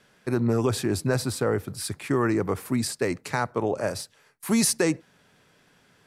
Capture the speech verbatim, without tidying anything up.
The militia is necessary for the security of a free state, capital S. Free state